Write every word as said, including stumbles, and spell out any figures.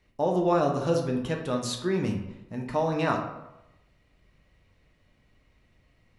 All the while the husband kept on screaming and calling out,